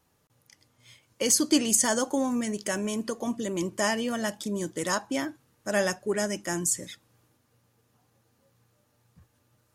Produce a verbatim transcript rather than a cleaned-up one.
Es utilizado como medicamento complementario a la quimioterapia para la cura de cáncer.